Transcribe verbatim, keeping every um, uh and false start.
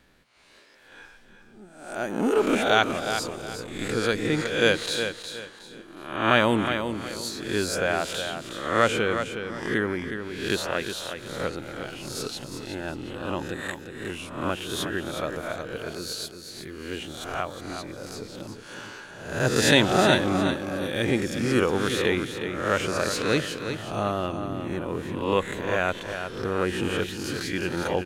Because I think that my own view is that Russia clearly dislikes the present revisionist system, and I don't think there's much disagreement about the fact that it is a revisionist power using that system. At the same time, I think it's easy to overstate Russia's isolation. Um, you know, if you look at the relationships that succeeded in Cold